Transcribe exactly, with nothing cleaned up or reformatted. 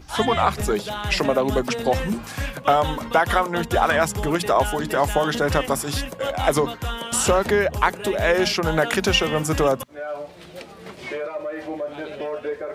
fünfundachtzig schon mal darüber gesprochen. Ähm, da kamen nämlich die allerersten Gerüchte auf, wo ich dir auch vorgestellt habe, dass ich, äh, also Circle aktuell schon in einer kritischeren Situation